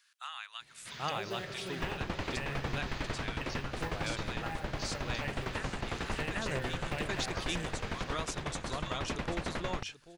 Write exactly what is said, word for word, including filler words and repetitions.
I like a fool. I like a fool. It's important. Display. Fetch the king, or else I must run round to the porter's lodge.